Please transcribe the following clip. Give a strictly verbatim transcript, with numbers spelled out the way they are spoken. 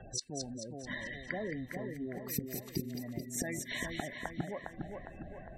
transformers going for walks for fifteen minutes. So, uh, what, what,